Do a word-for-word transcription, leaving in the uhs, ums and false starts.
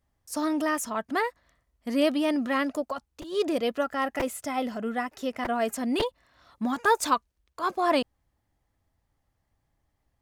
Sunglass हटमा रेब्यान ब्रान्डको कति धेरै प्रकारका स्टाइलहरू राखिएका रहेछन् नि। म त छक्क परेँ।